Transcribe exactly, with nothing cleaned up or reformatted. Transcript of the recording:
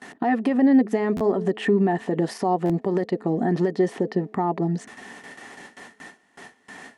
I have given an example of the true method of solving political and legislative problems.